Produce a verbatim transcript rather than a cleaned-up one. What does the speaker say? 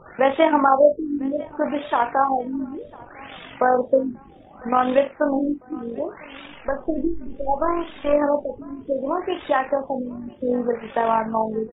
वैसे हमारे तो भी शाकाहारी है, पर कोई नॉनवेज तो नहीं खाएंगे। बस फिर भी ज्यादा से हमें पता नहीं चलेगा कि क्या क्या सामान बचता है नॉनवेज